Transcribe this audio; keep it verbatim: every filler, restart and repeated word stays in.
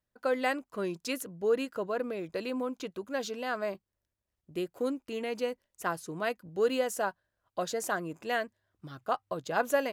कडल्यान खंयचीच बरी खबर मेळटली म्हूण चिंतूक नाशिल्लें हावें. देखून तिणें जें सासूमांयक बरी आसा अशें सांगितल्यान म्हाका अजाप जालें.